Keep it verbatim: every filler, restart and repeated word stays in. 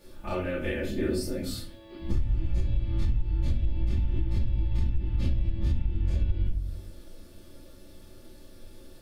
I don't know, maybe I should do those things.